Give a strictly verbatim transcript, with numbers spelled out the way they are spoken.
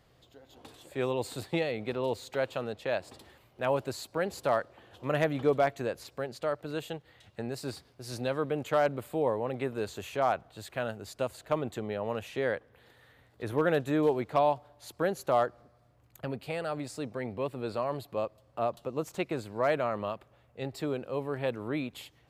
Stretch on the chest. Feel a little, yeah, you get a little stretch on the chest. Now with the sprint start, I'm going to have you go back to that sprint start position, and this is this has never been tried before. I want to give this a shot. Just kind of the stuff's coming to me. I want to share it. Is we're going to do what we call sprint start, and we can obviously bring both of his arms up, up, but let's take his right arm up into an overhead reach,